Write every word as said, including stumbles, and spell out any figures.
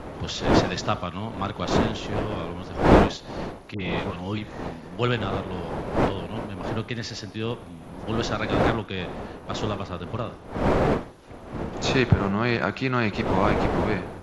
pues eh, se destapa, ¿no? Marco Asensio, algunos de jugadores que, bueno, hoy vuelven a darlo todo, ¿no? Me imagino que en ese sentido vuelves a recalcar lo que pasó la pasada temporada. Sí, pero no hay, aquí no hay equipo A, equipo B.